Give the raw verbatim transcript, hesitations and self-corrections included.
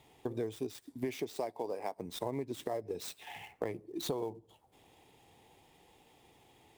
there's this vicious cycle that happens. So let me describe this, right? So